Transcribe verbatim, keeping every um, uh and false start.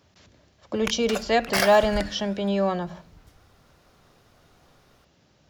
включи рецепт жареных шампиньонов